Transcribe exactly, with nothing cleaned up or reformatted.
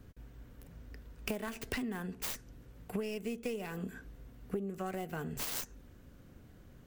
Gerallt Pennant, Gweddi Deiang, Gwynfor Evans.